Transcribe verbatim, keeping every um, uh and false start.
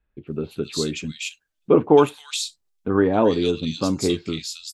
for this situation. But of course, the reality is in some cases